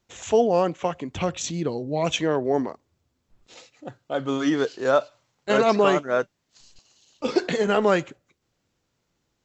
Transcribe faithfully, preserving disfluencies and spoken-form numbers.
full on fucking tuxedo watching our warm up. I believe it. Yeah. And That's I'm like, Conrad. and I'm like,